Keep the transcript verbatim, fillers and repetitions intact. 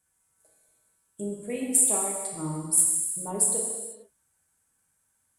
In prehistoric times, most of